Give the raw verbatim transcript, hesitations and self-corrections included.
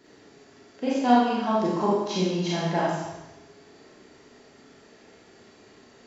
Please tell me how to cook Chimichangas.